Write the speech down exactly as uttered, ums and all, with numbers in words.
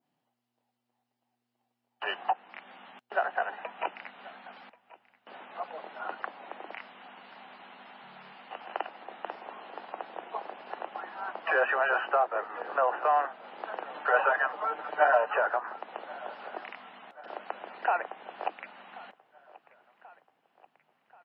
Jess, you want to just stop at Millstone for a second? Uh, check them. Copy.